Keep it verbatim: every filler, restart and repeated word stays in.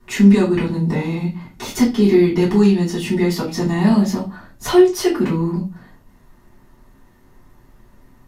준비하고 이러는데 기찻길을 내보이면서 준비할 수 없잖아요. 그래서 설측으로